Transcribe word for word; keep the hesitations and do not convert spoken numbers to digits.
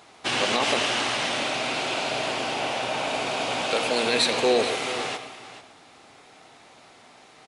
but nothing. Definitely nice and cool.